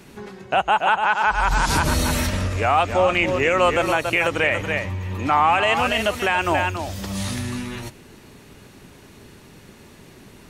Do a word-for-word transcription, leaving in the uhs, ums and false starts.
ಯಾಕೋ ನೀನ್ ಹೇಳೋದನ್ನ ಕೇಳಿದ್ರೆ ನಾಳೆನೂ ನಿನ್ನ ಪ್ಲಾನು